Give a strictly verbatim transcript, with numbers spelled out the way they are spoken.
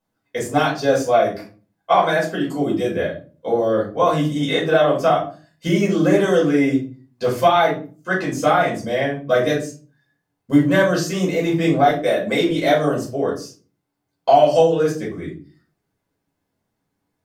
It's not just like, "Oh, man, that's pretty cool he did that," or, "Well, he he ended out on top." He literally defied freaking science, man. Like, it's we've never seen anything like that, maybe ever in sports, all holistically.